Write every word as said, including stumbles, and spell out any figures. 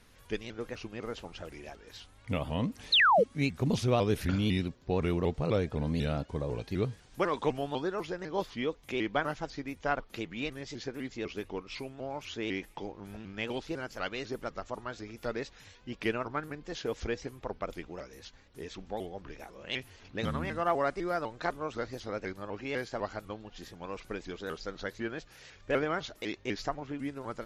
teniendo que asumir responsabilidades. Ajá. ¿Y cómo se va a definir por Europa la economía colaborativa? Bueno, como modelos de negocio que van a facilitar que bienes y servicios de consumo se con, negocien a través de plataformas digitales y que normalmente se ofrecen por particulares. Es un poco complicado, ¿eh? La economía mm. colaborativa, don Carlos, gracias a la tecnología, está bajando muchísimo los precios de las transacciones, pero además eh, estamos viviendo una